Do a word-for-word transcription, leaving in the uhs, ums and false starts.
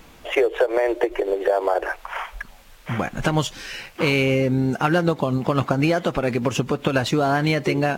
ansiosamente que me llamaran. Bueno, estamos eh, hablando con, con los candidatos para que por supuesto la ciudadanía tenga